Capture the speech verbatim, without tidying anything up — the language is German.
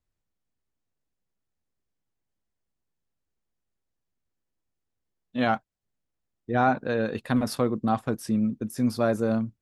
Ja, ja, äh, ich kann das voll gut nachvollziehen, beziehungsweise.